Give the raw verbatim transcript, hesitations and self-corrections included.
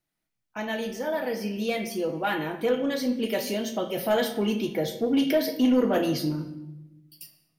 Analitzar la resiliència urbana té algunes implicacions pel que fa a les polítiques públiques i l'urbanisme.